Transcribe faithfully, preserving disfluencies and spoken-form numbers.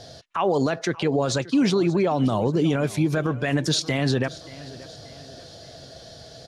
how electric it was. Like usually we all know that, you know, if you've ever been at the stands at